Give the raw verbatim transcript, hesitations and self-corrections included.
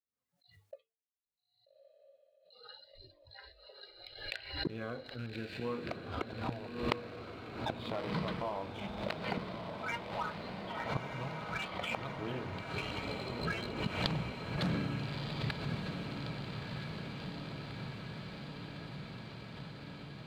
Yeah, and guess what? I shot myself off. Weird.